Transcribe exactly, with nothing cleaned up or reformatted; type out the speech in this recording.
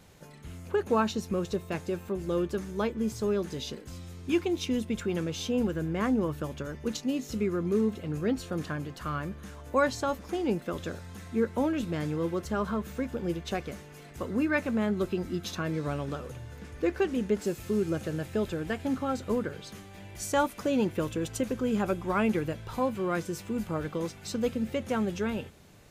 Quick wash is most effective for loads of lightly soiled dishes. You can choose between a machine with a manual filter, which needs to be removed and rinsed from time to time, or a self-cleaning filter. Your owner's manual will tell how frequently to check it, but we recommend looking each time you run a load. There could be bits of food left in the filter that can cause odors. Self-cleaning filters typically have a grinder that pulverizes food particles so they can fit down the drain.